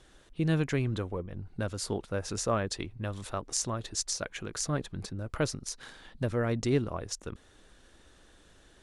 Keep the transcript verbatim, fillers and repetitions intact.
He never dreamed of women, never sought their society, never felt the slightest sexual excitement in their presence, never idealized them.